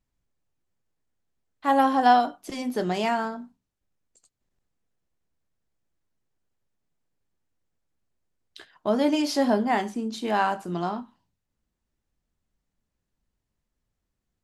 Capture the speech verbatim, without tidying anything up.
h e l l o h e l l o 最近怎么样？我对历史很感兴趣啊，怎么了？